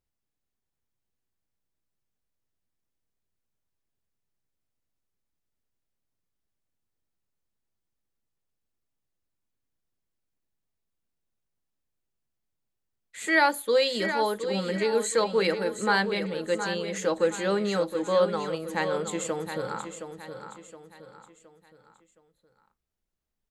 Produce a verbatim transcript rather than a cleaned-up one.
是啊，所以以后这我们这个社会也会慢慢变成一个精英社会，只有你有足够的能力，才能去生存啊。